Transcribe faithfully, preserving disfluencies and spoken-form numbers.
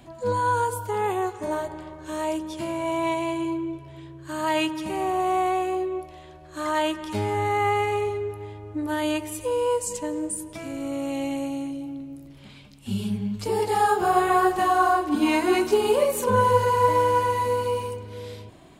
Lost their blood, I came, I came, I came, my existence came into the world of beauty's way.